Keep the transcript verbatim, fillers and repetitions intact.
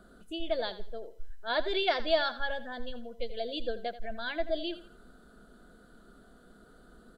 ಇಡಲಾಗಿತ್ತು. ಆದರೆ ಅದೇ ಆಹಾರ ಧಾನ್ಯ ಮೂಟೆಗಳಲ್ಲಿ ದೊಡ್ಡ ಪ್ರಮಾಣದಲ್ಲಿ